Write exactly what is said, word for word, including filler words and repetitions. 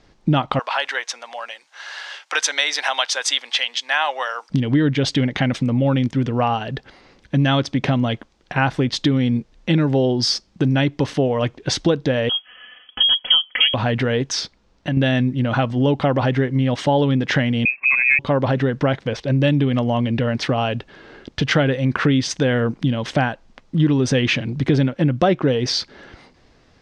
not carbohydrates in the morning. But it's amazing how much that's even changed now where, you know, we were just doing it kind of from the morning through the ride. And now it's become like athletes doing intervals the night before, like a split day, carbohydrates, and then, you know, have low carbohydrate meal following the training, carbohydrate breakfast, and then doing a long endurance ride to try to increase their, you know, fat utilization. Because in a, in a bike race,